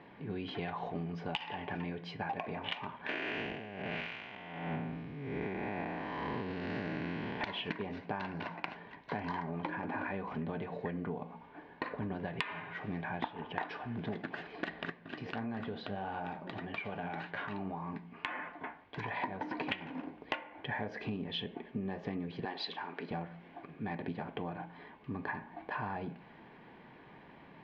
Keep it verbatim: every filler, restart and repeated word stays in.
有一些红色，但是它没有其他的变化，开始变淡了。但是呢，我们看它还有很多的浑浊，浑浊在里面，说明它是在纯度。第三个就是我们说的康王，就是 Healthskin， 这 Healthskin 也是那在纽西兰市场比较卖的比较多的。我们看它